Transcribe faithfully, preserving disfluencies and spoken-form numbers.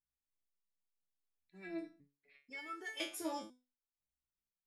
Hımm. Yanında et ol